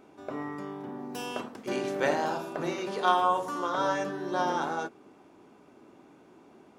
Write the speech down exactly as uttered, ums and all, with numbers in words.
Ich werf mich auf mein Lager.